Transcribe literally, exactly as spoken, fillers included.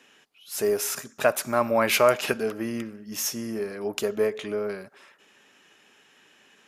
c'est pratiquement moins cher que de vivre ici euh, au Québec, là.